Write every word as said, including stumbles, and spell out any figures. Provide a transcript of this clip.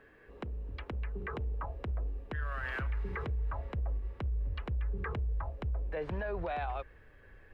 Here I am. There's nowhere I